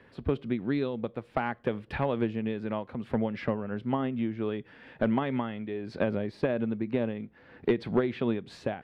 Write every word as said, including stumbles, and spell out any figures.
supposed to be real, but the fact of television is it all comes from one showrunner's mind usually, and my mind is, as I said in the beginning, it's racially obsessed.